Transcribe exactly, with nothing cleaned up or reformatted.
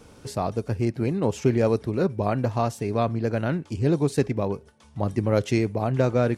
සාධක හේතුවෙන් ඕස්ට්‍රේලියාව තුළ භාණ්ඩ හා සේවා මිල ගණන් ඉහළ ගොස් ඇති බව මධ්‍යම රජයේ භාණ්ඩාගාරික